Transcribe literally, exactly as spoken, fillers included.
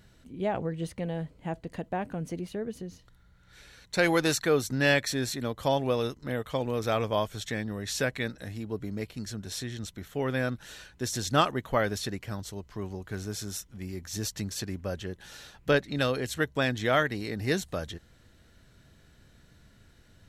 yeah, we're just going to have to cut back on city services. Tell you where this goes next is, you know, Caldwell, Mayor Caldwell is out of office January second. He will be making some decisions before then. This does not require the city council approval because this is the existing city budget. But, you know, it's Rick Blangiardi in his budget.